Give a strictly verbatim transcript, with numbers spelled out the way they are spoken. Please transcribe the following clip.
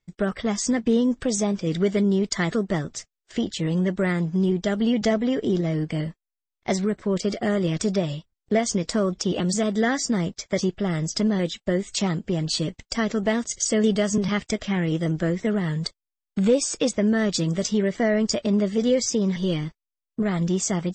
Brock Lesnar being presented with a new title belt, featuring the brand new W W E logo. As reported earlier today, Lesnar told T M Z last night that he plans to merge both championship title belts so he doesn't have to carry them both around. This is the merging that he's referring to in the video seen here. Randy Savage